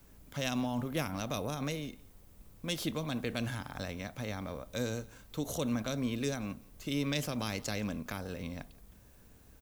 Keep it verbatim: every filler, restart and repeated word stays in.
พยายามมองทุกอย่างแล้วแบบว่าไม่ไม่คิดว่ามันเป็นปัญหาอะไรเงี้ยพยายามแบบว่าเออทุกคนมันก็มีเรื่องที่ไม่สบายใจเหมือนกันอะไรเงี้ย